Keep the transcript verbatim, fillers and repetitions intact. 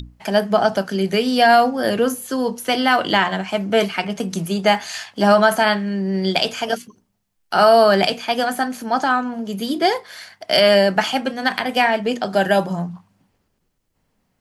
اكلات بقى تقليدية ورز وبسلة، لا انا بحب الحاجات الجديدة. اللي هو مثلا لقيت حاجة في اه لقيت حاجة مثلا في مطعم جديدة، أه بحب ان انا ارجع البيت اجربها.